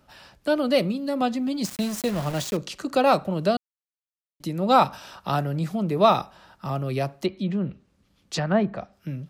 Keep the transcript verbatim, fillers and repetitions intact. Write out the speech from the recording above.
なのでみんな真面目に先生の話を聞くから、このダンスっていうのがあの日本ではあのやっているんじゃないか、うん、